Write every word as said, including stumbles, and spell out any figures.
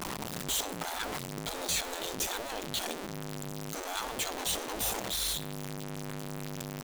son père, de nationalité américaine, meurt durant son enfance.